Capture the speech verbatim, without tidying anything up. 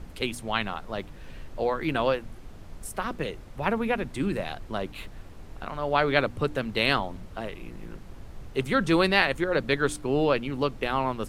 case, why not? Like, or, you know, it, stop it. Why do we got to do that? Like, I don't know why we got to put them down. I, if you're doing that, if you're at a bigger school and you look down on the